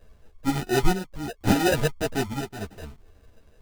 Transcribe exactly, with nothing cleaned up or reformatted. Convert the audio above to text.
তিনি অভিনেত্রী আলিয়া দত্তকে বিয়ে করেছেন।